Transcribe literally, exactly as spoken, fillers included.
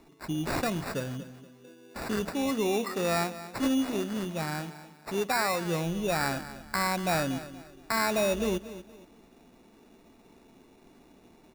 其圣贤，使出如何，今日亦然，直到永远。阿们。阿肋路